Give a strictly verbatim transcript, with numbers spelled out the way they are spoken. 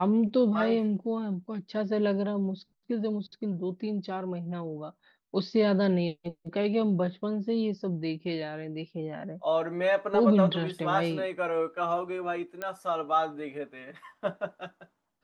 हम तो भाई भाई हमको हमको अच्छा से लग रहा है, मुश्किल से मुश्किल दो तीन चार महीना होगा, उससे ज्यादा नहीं है। कहे कि हम बचपन से ही ये सब देखे जा रहे हैं देखे जा रहे हैं। और मैं अपना खूब बताऊं तो इंटरेस्ट है विश्वास भाई। नहीं करोगे, कहोगे भाई इतना साल बाद देखे थे।